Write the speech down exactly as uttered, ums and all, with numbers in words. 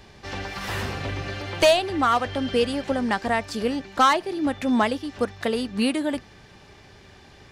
தேனி மாவட்டம் பெரியகுளம் நகராட்சியில் காய்கறி மற்றும் மளிகை பொருட்களை வீடுகளுக்கு